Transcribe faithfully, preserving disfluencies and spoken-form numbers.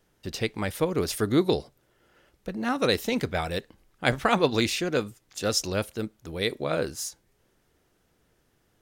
to take my photos for Google. But now that I think about it, I probably should have just left them the way it was.